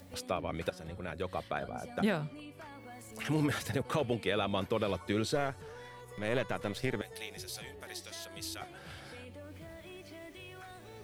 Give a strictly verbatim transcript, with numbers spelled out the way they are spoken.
vastaavaa, mitä sä niin kuin näet joka päivä. Että Joo. Mun mielestä niin kaupunkielämä on todella tylsää. Me eletään tämmöisessä hirveän kliinisessä ympäristössä, missä